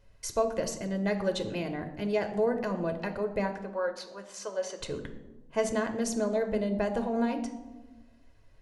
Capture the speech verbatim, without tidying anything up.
spoke this in a negligent manner, and yet Lord Elmwood echoed back the words with solicitude. "Has not Miss Milner been in bed the whole night?"